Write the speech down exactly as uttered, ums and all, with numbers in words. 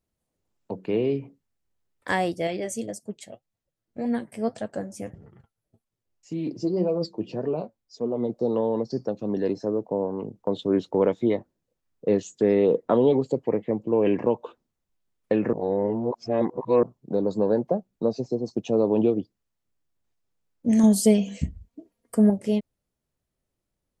Ok. A ella, ella sí la escucho. Una que otra canción. Sí, sí he llegado a escucharla, solamente no, no estoy tan familiarizado con, con su discografía. Este, a mí me gusta, por ejemplo, el rock. El rock como sea, mejor de los noventa. No sé si has escuchado a Bon Jovi. No sé, como que